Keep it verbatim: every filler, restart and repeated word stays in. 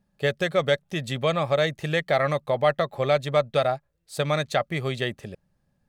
କେତେକ ବ୍ୟକ୍ତି ଜୀବନ ହରାଇଥିଲେ କାରଣ କବାଟ ଖୋଲାଯିବା ଦ୍ୱାରା ସେମାନେ ଚାପି ହୋଇଯାଇଥିଲେ ।